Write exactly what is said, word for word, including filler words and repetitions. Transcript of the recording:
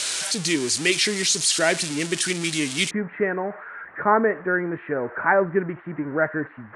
to do is make sure you're subscribed to the In Between Media YouTube channel. Comment during the show. Kyle's going to be keeping records. He